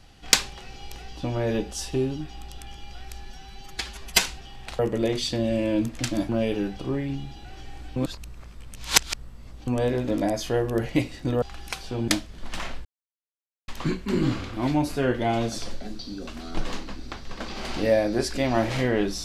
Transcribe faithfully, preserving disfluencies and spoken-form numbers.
So I made it two. Revelation made it three. Later, the last revelation. So, almost there, guys. Yeah, this game right here is